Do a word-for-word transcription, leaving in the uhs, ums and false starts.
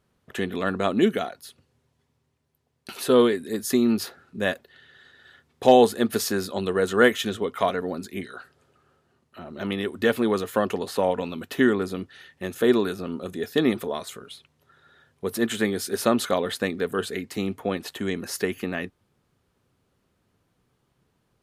opportunity to learn about new gods. So it, it seems that Paul's emphasis on the resurrection is what caught everyone's ear. Um, I mean, it definitely was a frontal assault on the materialism and fatalism of the Athenian philosophers. What's interesting is, is some scholars think that verse eighteen points to a mistaken idea